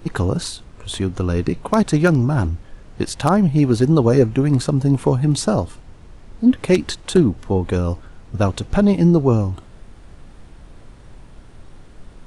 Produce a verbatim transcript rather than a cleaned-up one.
"Nicholas," pursued the lady, "quite a young man. It's time he was in the way of doing something for himself. And Kate too, poor girl, without a penny in the world."